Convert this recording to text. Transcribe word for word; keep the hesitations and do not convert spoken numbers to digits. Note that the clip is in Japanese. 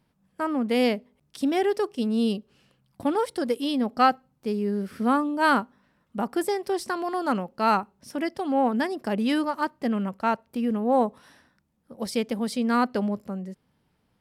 なので決めるときにこの人でいいのかっていう不安が漠然としたものなのか、それとも何か理由があってののかっていうのを教えてほしいなって思ったんです。